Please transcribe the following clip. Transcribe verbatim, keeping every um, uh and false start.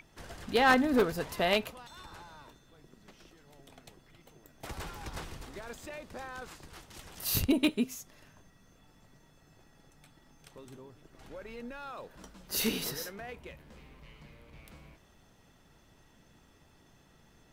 Yeah, I knew there was a tank. You gotta say, Paz. Jeez. Close the door. What do you know? Jesus. We're gonna make it.